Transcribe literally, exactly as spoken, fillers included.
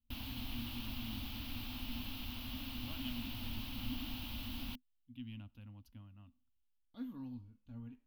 Right now, I'll give you an update on what's going on. Overall, though, it